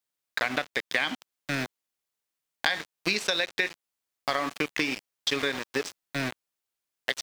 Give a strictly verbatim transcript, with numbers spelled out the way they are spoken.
conduct a camp. Mm. And we selected around fifty children in this. Mm.